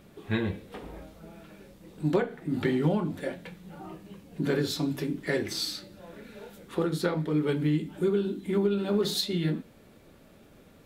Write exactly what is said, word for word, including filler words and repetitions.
Hmm. But beyond that, there is something else. For example, when we, we will, you will never see an